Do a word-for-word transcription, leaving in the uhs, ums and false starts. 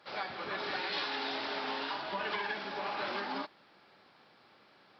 Back for this guy.